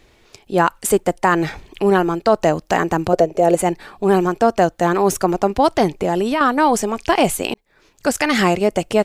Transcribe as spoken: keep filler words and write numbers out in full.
Ja sitten tämän unelman toteuttajan, tämän potentiaalisen unelman toteuttajan uskomaton potentiaali jää nousematta esiin, koska ne häiriötekijät